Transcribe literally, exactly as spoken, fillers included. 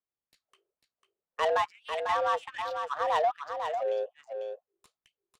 almajirai da dama suna shan wahala lokacin azumi